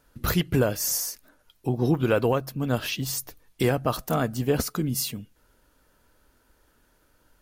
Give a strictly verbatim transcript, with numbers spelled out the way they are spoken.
Il prit place au groupe de la droite monarchiste et appartint à diverses commissions.